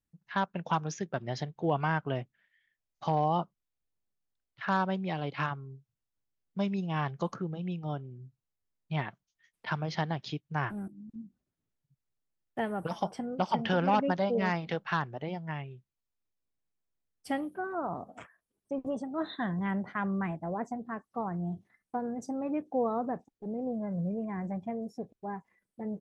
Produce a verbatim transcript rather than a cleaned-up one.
ถ้าเป็นความรู้สึกแบบเนี้ยฉันกลัวมากเลยเพราะถ้าไม่มีอะไรทำไม่มีงานก็คือไม่มีเงินเนี่ยทำให้ฉันอ่ะคิดหนักอืมแต่แบบแล้วของฉันแล้วของเธอรฉันก็ไม่อดมาได้ไงได้กลัวเธอผ่านมาได้ยังไงฉันก็จริงๆฉันก็หางานทำใหม่แต่ว่าฉันพักก่อนไงตอนนั้นฉันไม่ได้กลัวว่าแบบจะไม่มีเงินหรือไม่มีงานฉันแค่รู้สึกว่ามัน